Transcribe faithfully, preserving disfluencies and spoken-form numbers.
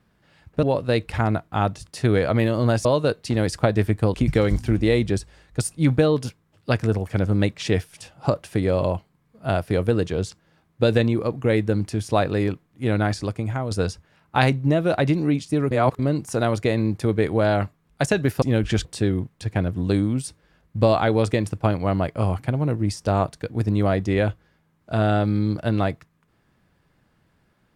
but what they can add to it. I mean, unless all that, you know, it's quite difficult to keep going through the ages, because you build like a little kind of a makeshift hut for your uh, for your villagers, but then you upgrade them to slightly, you know, nicer looking houses. I never, I didn't reach the requirements, and I was getting to a bit where I said before, you know, just to to kind of lose, but I was getting to the point where I'm like, oh, I kind of want to restart with a new idea, um, and like